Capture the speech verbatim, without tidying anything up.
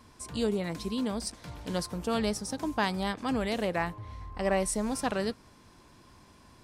y Oriana Chirinos. En los controles nos acompaña Manuel Herrera. Agradecemos a Radio